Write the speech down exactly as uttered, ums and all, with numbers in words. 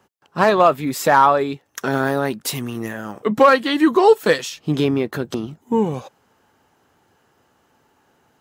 I love you, Sally. Uh, I like Timmy now. But I gave you goldfish. He gave me a cookie.